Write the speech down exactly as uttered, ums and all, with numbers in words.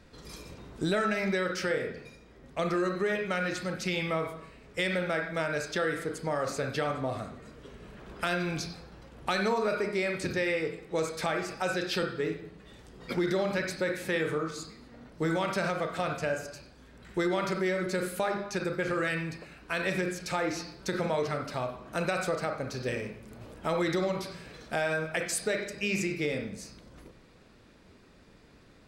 Learning their trade under a great management team of Eamon McManus, Jerry Fitzmaurice and John Mahan. And I know that the game today was tight, as it should be. We don't expect favours. We want to have a contest. We want to be able to fight to the bitter end, and if it's tight, to come out on top. And that's what happened today. And we don't uh, expect easy games.